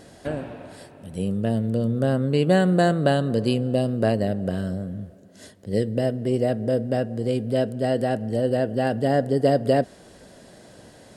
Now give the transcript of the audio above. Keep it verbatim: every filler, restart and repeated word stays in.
Badim bam bum bam bi bam bam bam badim bam badab bam. Badab bab bi dab bab bab dab dab dab dab dab dab dab dab dab.